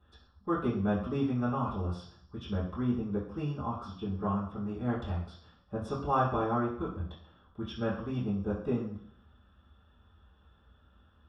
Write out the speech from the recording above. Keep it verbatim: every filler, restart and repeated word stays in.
Working meant leaving the Nautilus, which meant breathing the clean oxygen drawn from the air tanks and supplied by our equipment, which meant leaving the thin